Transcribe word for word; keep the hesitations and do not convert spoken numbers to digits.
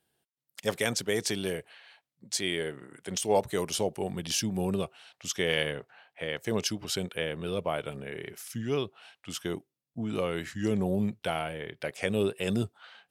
Jeg vil gerne tilbage til, til den store opgave, du så på med de syv måneder. Du skal have femogtyve procent af medarbejderne fyret. Du skal ud og hyre nogen, der, der kan noget andet.